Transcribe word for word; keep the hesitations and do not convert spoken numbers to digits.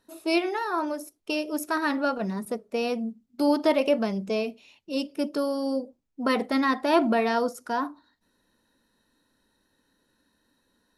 फिर ना हम उसके उसका हांडवा बना सकते हैं। दो तरह के बनते हैं। एक तो बर्तन आता है बड़ा उसका।